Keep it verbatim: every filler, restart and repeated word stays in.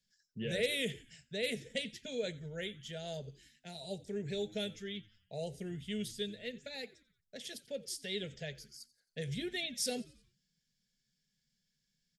Yes. They they they do a great job uh, all through Hill Country, all through Houston. In fact, let's just put state of Texas. If you need some